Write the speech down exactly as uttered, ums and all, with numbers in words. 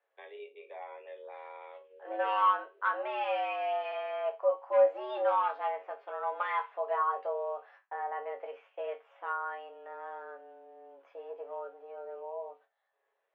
analitica, nella... No, a me co- così no, cioè nel senso non ho mai affogato eh, la mia tristezza in... ehm, sì, tipo, oddio, devo...